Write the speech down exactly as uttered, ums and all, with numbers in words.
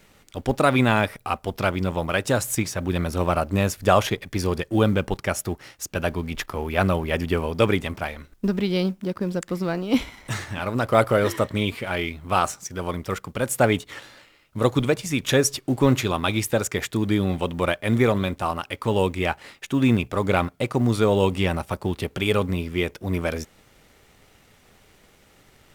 O potravinách a potravinovom reťazci sa budeme zhovárať dnes v ďalšej epizóde ú em bé podcastu s pedagogičkou Janou Jaďuďovou. Dobrý deň prajem. Dobrý deň, ďakujem za pozvanie. A rovnako ako aj ostatných, aj vás si dovolím trošku predstaviť. V roku dvetisícšesť ukončila magisterské štúdium v odbore environmentálna ekológia, študijný program ekomuzeológia na Fakulte prírodných vied univerzity.